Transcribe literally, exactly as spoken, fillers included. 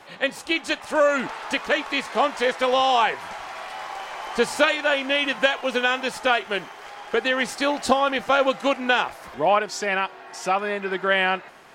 and skids it through to keep this contest alive. To say they needed that was an understatement, but there is still time if they were good enough. Right of centre, southern end of the ground.